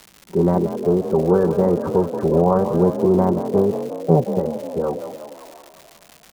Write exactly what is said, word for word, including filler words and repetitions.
The United States, or we're very close to war with the United States? Answer, no.